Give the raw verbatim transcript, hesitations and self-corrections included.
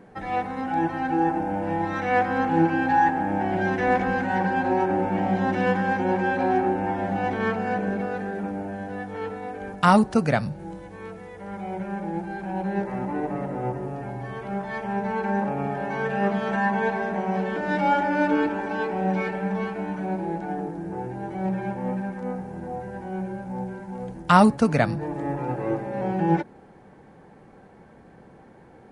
Autogram. Autogram.